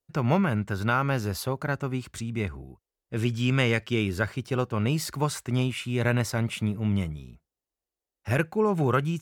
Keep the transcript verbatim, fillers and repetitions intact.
To moment známe ze Sókratových příběhů. Vidíme, jak jej zachytilo to nejskvostnější renesanční umění. Herkulovu rodící